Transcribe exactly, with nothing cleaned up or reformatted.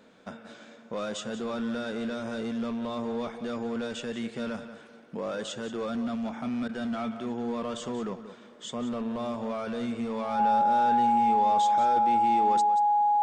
وأشهد أن لا إله إلا الله وحده لا شريك له وأشهد أن محمدًا عبده ورسوله صلى الله عليه وعلى آله وأصحابه وسلم.